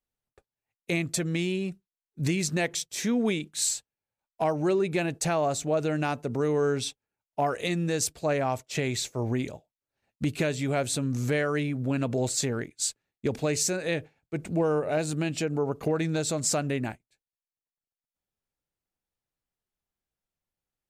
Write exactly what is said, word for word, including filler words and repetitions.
And to me, these next two weeks are really going to tell us whether or not the Brewers are in this playoff chase for real, because you have some very winnable series. You'll play, but we're, as mentioned, we're recording this on Sunday night.